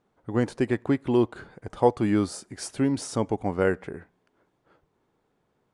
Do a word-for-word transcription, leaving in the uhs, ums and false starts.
We're going to take a quick look at how to use Extreme Sample Converter